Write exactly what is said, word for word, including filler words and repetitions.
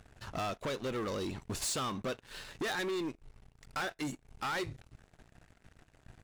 uh, quite literally with some. But yeah, I mean, I I